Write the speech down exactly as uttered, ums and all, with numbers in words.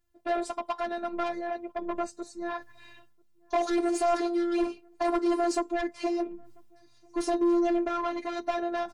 Pero sa kapakanan ng bayan, yung pambabastos niya, okay lang sa akin yun eh. I would even support him. Kung sabihin niya ng bawal, ikaw na na